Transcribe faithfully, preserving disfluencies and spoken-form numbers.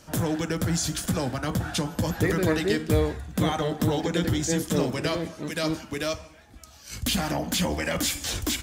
Pro with the basic flow, and I put jump up, everybody get low. Bottle pro with the basic flow, with up, with up, with up. Shot on Joe, with up.